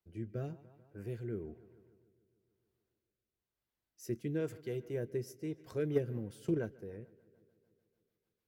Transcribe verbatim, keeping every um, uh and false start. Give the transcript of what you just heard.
Du bas vers le haut. C'est une œuvre qui a été attestée premièrement sous la terre,